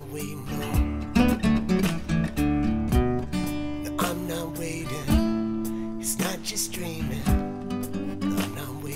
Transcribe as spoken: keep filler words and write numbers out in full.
We know that I'm not waiting. It's not just dreaming.